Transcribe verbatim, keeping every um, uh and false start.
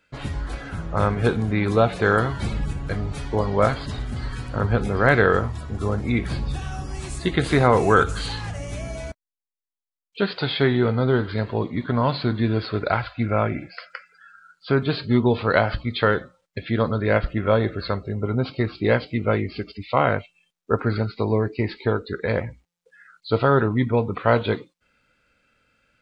I'm hitting the left arrow and going west, and I'm hitting the right arrow and going east. So you can see how it works. Just to show you another example, you can also do this with ASCII values. So just Google for ASCII chart if you don't know the ASCII value for something, but in this case the ASCII value sixty-five represents the lowercase character a. So if I were to rebuild the project